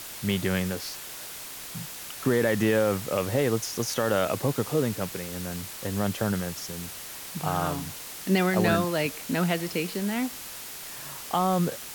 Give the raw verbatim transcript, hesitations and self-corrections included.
me doing this great idea of, of hey, let's let's start a, a poker clothing company and then and run tournaments and wow. um, and there were I no like no hesitation there. Um.